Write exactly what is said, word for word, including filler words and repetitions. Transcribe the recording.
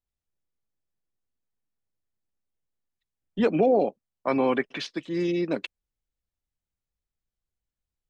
いや、もう、あの、歴史的な